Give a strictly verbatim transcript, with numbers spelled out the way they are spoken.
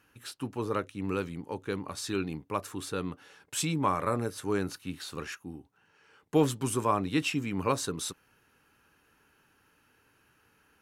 s tupozrakým levým okem a silným platfusem přijímá ranec vojenských svršků. Povzbuzován ječivým hlasem